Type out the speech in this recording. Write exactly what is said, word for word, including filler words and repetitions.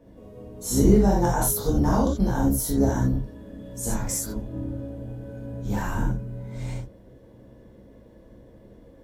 Silberne Astronautenanzüge an, sagst du? Ja,